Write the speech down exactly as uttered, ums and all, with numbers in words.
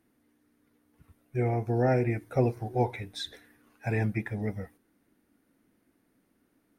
There are a variety of colorful orchids at Ambika River.